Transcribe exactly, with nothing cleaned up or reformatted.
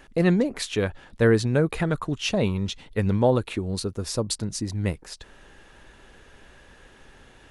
In a mixture, there is no chemical change in the molecules of the substances mixed.